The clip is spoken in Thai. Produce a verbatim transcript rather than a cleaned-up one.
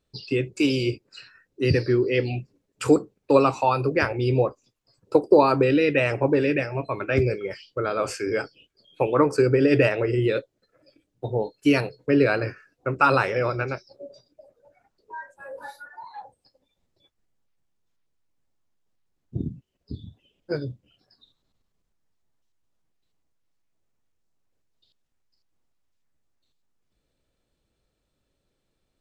ที เอส จี เอ ดับเบิลยู เอ็ม ชุดตัวละครทุกอย่างมีหมดทุกตัวเบเล่แดงเพราะเบเล่แดงเมื่อก่อนมันได้เงินไงเวลาเราซื้อผมก็ต้องซื้อเบเล่แดงไว้เยอะๆโอ้โหเกลี้ยงไม่เหลือเลยน้ำตาไหลเลยวันนั้นอะเออ